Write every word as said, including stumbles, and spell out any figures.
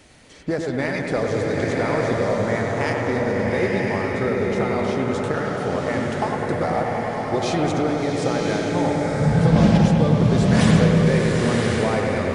Yes, and Manny tells us that just hours ago, a man hacked into the baby monitor of the child she was caring for and talked about what she was doing inside that home. Phil Archer spoke with this man today, joining us live on